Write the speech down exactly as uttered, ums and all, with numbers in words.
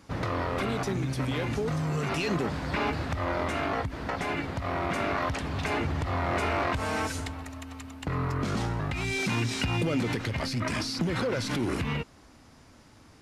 Can you take me to the airport? No entiendo. Cuando te capacitas, mejoras tú.